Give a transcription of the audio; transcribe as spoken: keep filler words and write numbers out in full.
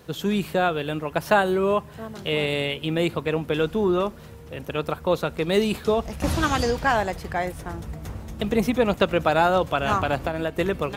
su hija, Belén Rocasalvo, eh, y me dijo que era un pelotudo, entre otras cosas que me dijo. Es que es una maleducada la chica esa. En principio no está preparado para, no. para estar en la tele porque